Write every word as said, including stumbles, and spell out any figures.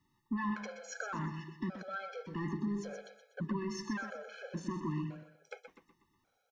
Man scarred and blinded by the blizzard, the boy scrambled for the subway.